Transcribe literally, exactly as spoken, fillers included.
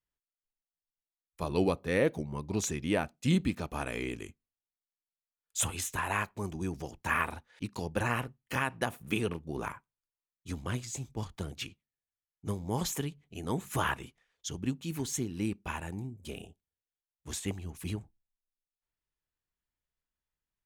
Falou até com uma grosseria atípica para ele. Só estará quando eu voltar e cobrar cada vírgula. E o mais importante, não mostre e não fale sobre o que você lê para ninguém. Você me ouviu?